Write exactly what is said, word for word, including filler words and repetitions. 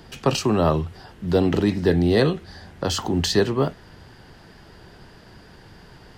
personal d'Enric Daniel es conserva